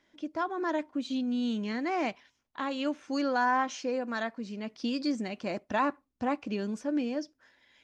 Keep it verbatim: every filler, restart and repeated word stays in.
Que tal uma maracujininha, né? Aí eu fui lá, achei a Maracujina Kids, né? Que é pra, pra criança mesmo.